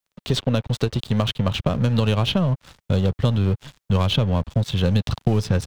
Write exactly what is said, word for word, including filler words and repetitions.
qu'est-ce qu'on a constaté qui marche, qui marche pas, même dans les rachats. Hein. Euh, y a plein de, de rachats, bon après on sait jamais trop, c'est assez